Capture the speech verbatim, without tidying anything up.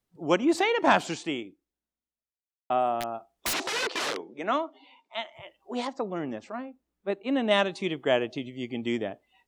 what do you say to Pastor Steve? Uh, thank you, you know? And, and we have to learn this, right? But in an attitude of gratitude, if you can do that.